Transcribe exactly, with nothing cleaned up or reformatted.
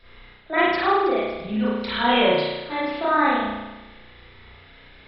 I told it. You look tired. I'm fine.